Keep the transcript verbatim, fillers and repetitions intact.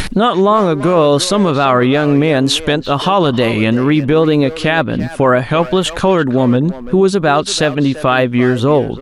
Not long ago, some of our young men spent a holiday in rebuilding a cabin for a helpless colored woman who was about seventy-five years old.